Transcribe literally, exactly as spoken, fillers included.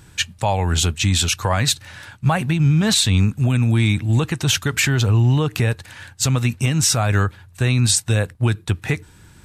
followers of Jesus Christ, might be missing when we look at the Scriptures and look at some of the insider things that would depict